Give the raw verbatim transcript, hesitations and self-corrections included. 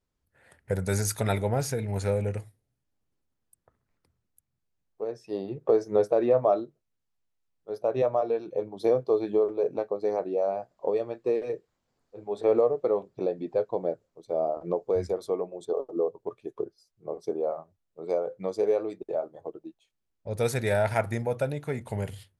Pero entonces con algo más, el Museo del Oro. Pues sí, pues no estaría mal, no estaría mal el, el museo, entonces yo le, le aconsejaría, obviamente, el Museo del Oro, pero que la invite a comer. O sea, no puede ser solo Museo del Oro, porque pues no sería, o sea, no sería lo ideal, mejor dicho. Otro sería Jardín Botánico y comer.